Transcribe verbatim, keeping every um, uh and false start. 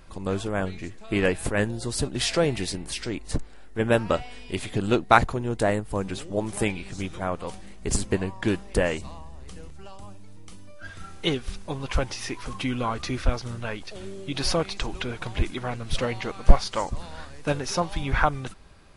on those around you, be they friends or simply strangers in the street. Remember, if you can look back on your day and find just one thing you can be proud of, it has been a good day. If, on the twenty-sixth of July two thousand eight, you decide to talk to a completely random stranger at the bus stop, then it's something you hadn't